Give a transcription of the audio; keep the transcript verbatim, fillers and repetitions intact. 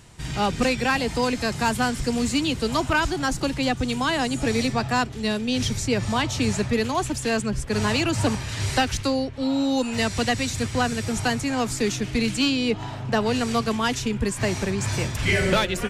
проиграли только казанскому «Зениту». Но, правда, насколько я понимаю, они провели пока меньше всех матчей из-за переносов, связанных с коронавирусом. Так что у подопечных Пламена Константинова все еще впереди и довольно много матчей им предстоит провести. Да, действительно.